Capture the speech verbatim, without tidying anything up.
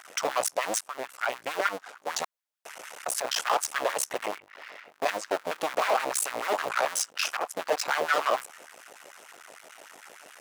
Thomas Benz von den Freien Wählern und Sebastian Schwarz von der S P D. Lenzburg mit dem Bau eines Seniorenheims, Schwarz mit der Teilnahme auf